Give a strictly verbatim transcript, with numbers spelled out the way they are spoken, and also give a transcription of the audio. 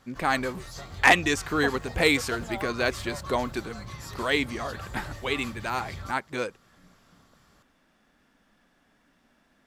and kind of end his career with the Pacers, because that's just going to the graveyard, waiting to die. Not good.